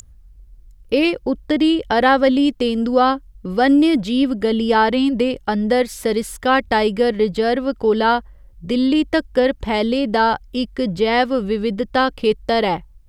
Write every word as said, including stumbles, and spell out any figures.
एह् उत्तरी अरावली तेंदुआ वन्यजीव गलियारें दे अंदर सरिस्का टाइगर रिजर्व कोला दिल्ली तक्कर फैले दा इक जैव विविधता खेतर ऐ।